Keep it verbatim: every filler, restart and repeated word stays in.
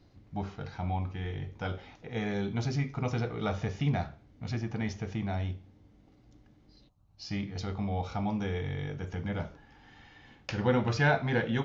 Uf, el jamón que tal. Eh, no sé si conoces la cecina. No sé si tenéis cecina ahí. Sí, eso es como jamón de, de ternera. Pero bueno, pues ya, mira, yo